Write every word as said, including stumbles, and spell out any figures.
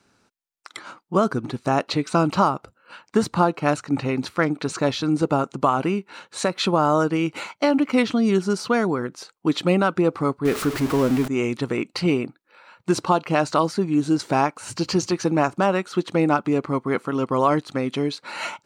Welcome to Fat Chicks on Top. This podcast contains frank discussions about the body, sexuality, and occasionally uses swear words, which may not be appropriate for people under the age of eighteen. This podcast also uses facts, statistics, and mathematics, which may not be appropriate for liberal arts majors,